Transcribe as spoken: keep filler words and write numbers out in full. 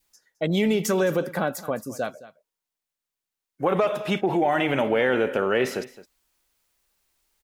and you need to live with the consequences of it. What about the people who aren't even aware that they're racist?